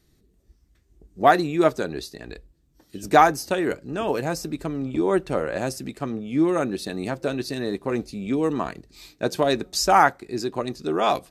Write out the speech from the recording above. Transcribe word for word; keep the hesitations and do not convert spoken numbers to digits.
Why do you have to understand it? It's God's Torah. No, it has to become your Torah. It has to become your understanding. You have to understand it according to your mind. That's why the Psak is according to the Rav.